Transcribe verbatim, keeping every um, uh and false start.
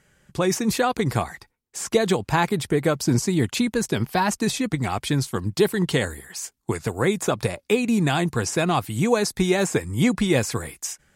Place in shopping cart. Schedule package pickups and see your cheapest and fastest shipping options from different carriers with rates up to eighty-nine percent off U S P S and U P S rates.